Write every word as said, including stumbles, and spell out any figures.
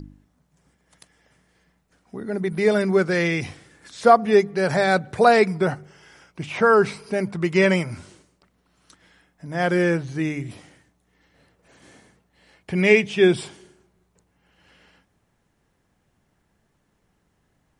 We're going to be dealing with a subject that had plagued the, the church since the beginning. And that is the tenacious